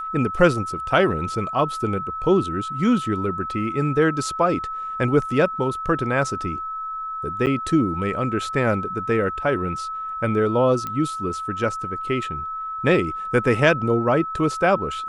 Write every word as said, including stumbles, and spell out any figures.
In the presence of tyrants and obstinate opposers, use your liberty in their despite, and with the utmost pertinacity, that they too may understand that they are tyrants, and their laws useless for justification, nay, that they had no right to establish